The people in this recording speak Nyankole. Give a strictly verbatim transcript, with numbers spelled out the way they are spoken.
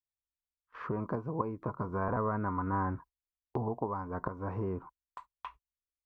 Shwenkazi owaitu akazaara abaana munaana, ow'okubanza akaza aheeru.